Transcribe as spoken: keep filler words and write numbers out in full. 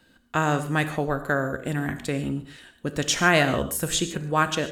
of my coworker interacting with the child so she could watch it